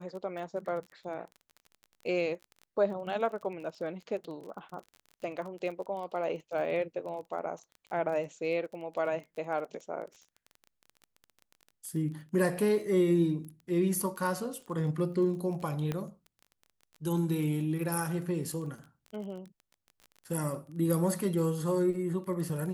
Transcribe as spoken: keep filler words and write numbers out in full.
eso también hace parte, o sea, eh, pues una de las recomendaciones que tú, ajá, tengas un tiempo como para distraerte, como para agradecer, como para despejarte, ¿sabes? Sí, mira que eh, he visto casos, por ejemplo, tuve un compañero donde él era jefe de zona. Ujú, O sea, digamos que yo soy supervisor